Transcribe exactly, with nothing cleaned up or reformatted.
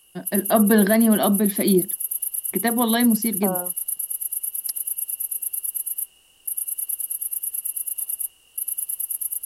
الأب الغني والأب الفقير. كتاب والله مثير جدا. اه.